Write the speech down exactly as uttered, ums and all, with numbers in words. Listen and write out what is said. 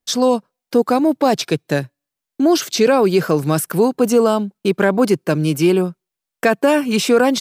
шло, то кому пачкать-то? Муж вчера уехал в Москву по делам и пробудет там неделю. Кота еще раньше